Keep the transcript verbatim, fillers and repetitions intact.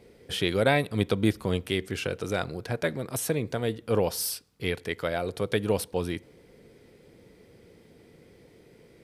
arány, amit a Bitcoin képviselt az elmúlt hetekben, az szerintem egy rossz értékajánlat volt, egy rossz pozíció.